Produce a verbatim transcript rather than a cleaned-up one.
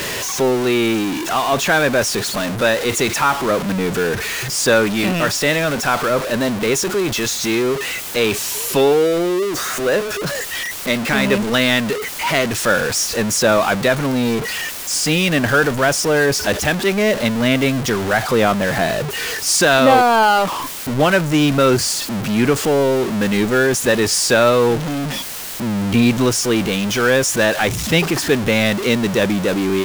fully... I'll, I'll try my best to explain, but it's a top rope maneuver. So you mm. are standing on the top rope and then basically just do a full flip and kind mm-hmm. of land head first. And so I've definitely seen and heard of wrestlers attempting it and landing directly on their head. So no. one of the most beautiful maneuvers that is so mm-hmm. needlessly dangerous that I think it's been banned in the W W E